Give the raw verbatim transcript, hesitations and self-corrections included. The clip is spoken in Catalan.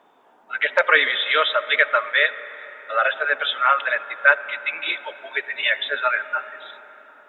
Aquesta prohibició s'aplica també a la resta de personal de l'entitat que tingui o pugui tenir accés a les dades.